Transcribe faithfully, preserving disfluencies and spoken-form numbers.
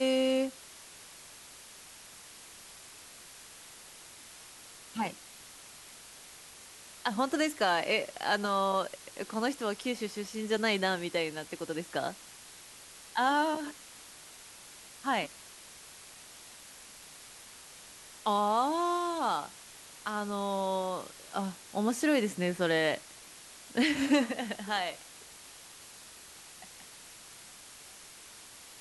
え。はい。あ、本当ですか？え、あの、この人は九州出身じゃないな、みたいなってことですか？ああー、はい。ああ、あのーあ、面白いですね、それ。はい。